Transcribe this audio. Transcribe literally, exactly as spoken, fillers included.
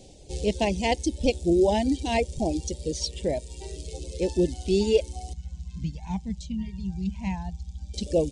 If I had to pick one high point of this trip, it would be the opportunity we had to go